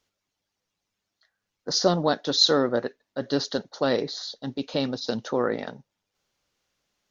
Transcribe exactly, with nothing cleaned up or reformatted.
The son went to serve at a distant place and became a centurion.